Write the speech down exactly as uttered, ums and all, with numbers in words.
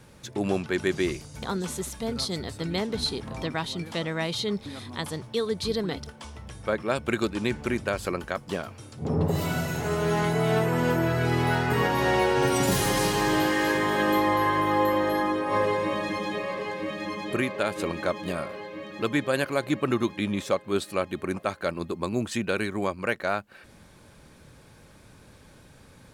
Umum P B B. On the suspension of the membership of the Russian Federation as an illegitimate. Baiklah, berikut ini berita selengkapnya. Berita selengkapnya. Lebih banyak lagi penduduk di New South Wales telah diperintahkan untuk mengungsi dari rumah mereka